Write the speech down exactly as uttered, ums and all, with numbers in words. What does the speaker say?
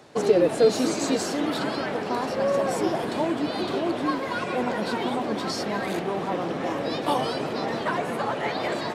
Did it. So she's she's. As soon as she took the class, I said, "See, I told you, I told you." And she came up and she smacked me real hard on the back. Oh, I saw that. Yes.